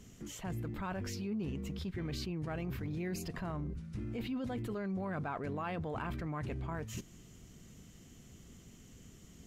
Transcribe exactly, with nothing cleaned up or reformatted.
has the products you need to keep your machine running for years to come. If you would like to learn more about reliable aftermarket parts,